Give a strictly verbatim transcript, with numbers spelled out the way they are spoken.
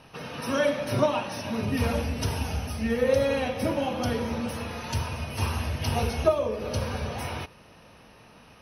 Great touch with him. Yeah, come on, baby. Let's go.